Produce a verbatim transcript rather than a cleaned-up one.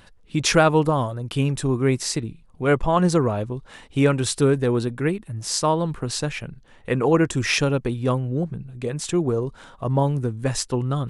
He travelled on and came to a great city, where upon his arrival he understood there was a great and solemn procession in order to shut up a young woman against her will among the Vestal nuns.